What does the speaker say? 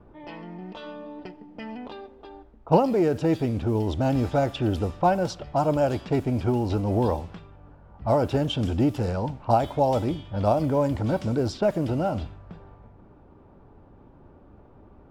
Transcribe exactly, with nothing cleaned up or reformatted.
Columbia Taping Tools manufactures the finest automatic taping tools in the world. Our attention to detail, high quality, and ongoing commitment is second to none.